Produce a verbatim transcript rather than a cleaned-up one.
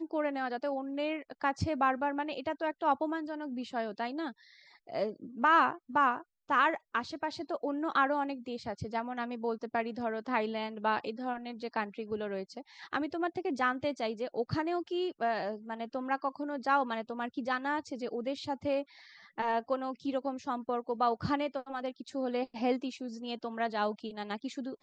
করে নেওয়া, যাতে অন্যের কাছে বারবার, মানে এটা তো একটা অপমানজনক বিষয়ও, তাই না? আহ, বা বা তার আশেপাশে তো অন্য আরো অনেক দেশ আছে, যেমন আমি বলতে পারি ধরো থাইল্যান্ড বা এই ধরনের যে কান্ট্রি গুলো রয়েছে। আমি তোমার থেকে জানতে চাই যে ওখানেও কি আহ, মানে তোমরা কখনো যাও, মানে তোমার কি জানা আছে যে ওদের সাথে আহ কোনো কিরকম সম্পর্ক, বা ওখানে তোমাদের কিছু হলে হেলথ ইস্যুজ নিয়ে তোমরা যাও কি না, নাকি শুধু